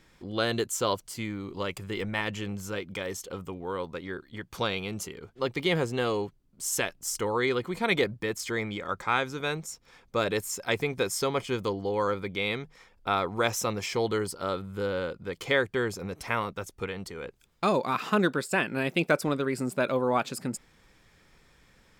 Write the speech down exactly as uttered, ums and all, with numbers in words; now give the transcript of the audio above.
lend itself to like the imagined zeitgeist of the world that you're you're playing into. Like the game has no set story. Like we kind of get bits during the archives events, but it's I think that so much of the lore of the game uh, rests on the shoulders of the the characters and the talent that's put into it. Oh, a hundred percent. And I think that's one of the reasons that Overwatch is. Cons-